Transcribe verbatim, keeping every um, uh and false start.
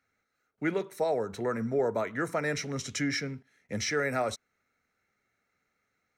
We look forward to learning more about your financial institution and sharing how